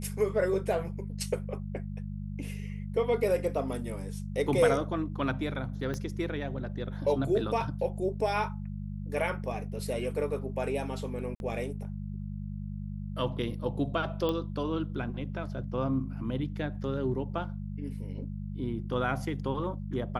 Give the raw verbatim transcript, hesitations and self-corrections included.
Tú me preguntas mucho. ¿Cómo que de qué tamaño es? Es Comparado que con, con la Tierra. Ya ves que es tierra y agua la Tierra. Es una ocupa, pelota. Ocupa gran parte. O sea, yo creo que ocuparía más o menos un cuarenta. Ok, ocupa todo, todo el planeta, o sea, toda América, toda Europa uh-huh. y toda Asia y todo. Y aparte